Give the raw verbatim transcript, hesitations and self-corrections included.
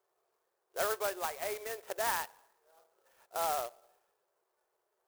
Everybody like amen to that. Uh,